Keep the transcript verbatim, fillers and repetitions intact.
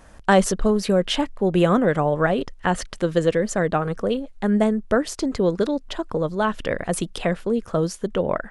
"I suppose your check will be honored all right?" asked the visitor sardonically, and then burst into a little chuckle of laughter as he carefully closed the door.